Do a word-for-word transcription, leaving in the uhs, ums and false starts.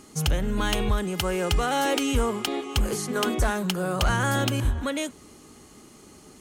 Spend my money for your body, oh. Waste no time, girl, I be money.